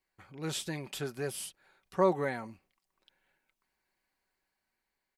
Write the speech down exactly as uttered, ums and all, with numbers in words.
listening to this program.